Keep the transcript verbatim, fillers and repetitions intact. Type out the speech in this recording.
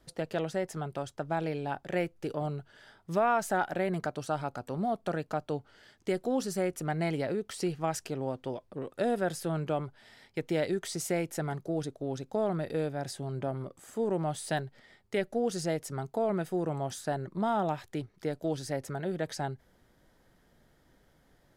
ja kello seitsemäntoista välillä reitti on Vaasa, Reininkatu, Sahakatu, Moottorikatu, tie kuusi seitsemän neljä yksi, Vaskiluoto, Översundom ja tie yksi seitsemän kuusi kuusi kolme, Översundom, Furumossen, tie kuusi seitsemän kolme, Furumossen, Maalahti, tie kuusi seitsemän yhdeksän,